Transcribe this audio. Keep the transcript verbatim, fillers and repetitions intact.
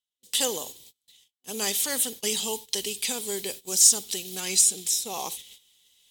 pillow, and I fervently hoped that he covered it with something nice and soft.